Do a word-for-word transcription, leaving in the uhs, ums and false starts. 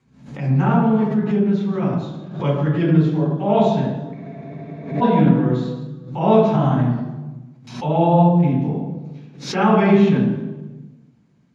And not only forgiveness for us, but forgiveness for all sin, all universe, all time, all people. Salvation